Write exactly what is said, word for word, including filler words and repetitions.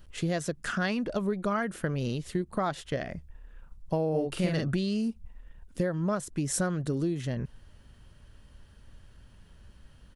She has a kind of regard for me through Crossjay. Oh, can it be? There must be some delusion.